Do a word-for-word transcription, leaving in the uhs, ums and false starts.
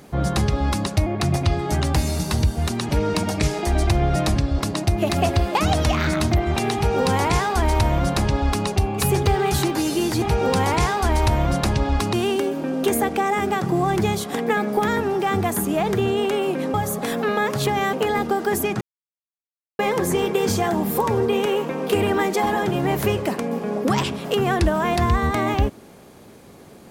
Na kwa mganga siendi, macho ya kila kukusi meuzidisha ufundi. Kilimanjaro nimefika, we iyo ndo I like.